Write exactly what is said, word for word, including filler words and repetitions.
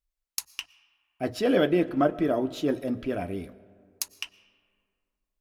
Achiel e adek mar piero auchiel en piero ariyo.